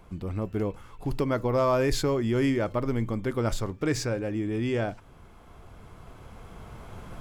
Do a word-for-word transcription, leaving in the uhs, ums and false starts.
¿no? Pero justo me acordaba de eso y hoy aparte me encontré con la sorpresa de la librería